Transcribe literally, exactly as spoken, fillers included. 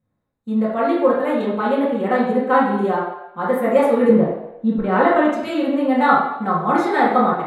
இந்த பள்ளிக்கூடத்துல என் பையனுக்கு இடம் இருக்கா இல்லையா? அத சரியா சொல்லிடுங்க. இப்படி அலக்கழிச்சுட்டே இருந்தீங்கன்னா நான் மனுஷனா இருக்க மாட்டேன்.